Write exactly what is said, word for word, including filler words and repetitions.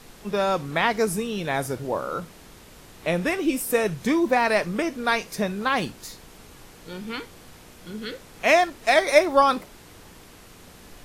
the magazine, as it were. And then he said, do that at midnight tonight. Mm-hmm. Mm-hmm. And Aaron